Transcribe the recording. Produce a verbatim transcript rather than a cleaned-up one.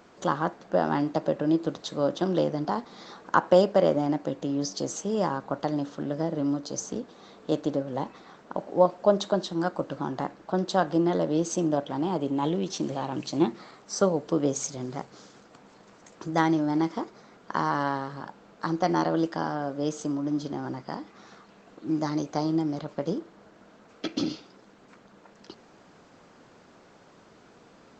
Cloth వెంట పెట్టుని తుడుచుకోవచ్చు, లేదంటే ఆ పేపర్ ఏదైనా పెట్టి యూజ్ చేసి ఆ కొట్టల్ని ఫుల్గా రిమూవ్ చేసి ఎత్తిడుగుల కొంచెం కొంచెంగా కొట్టుకుంటా. కొంచెం ఆ గిన్నెలో వేసింది అట్లనే అది నలువిచ్చింది కారంచిన, సో ఉప్పు వేసిరండ. దాని వెనక అంత నరవలిక వేసి ముడించిన వెనక దాని తగిన మిరపడి